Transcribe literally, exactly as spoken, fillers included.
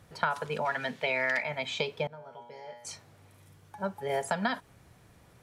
the top of the ornament there, and I shake in a little bit of this. I'm not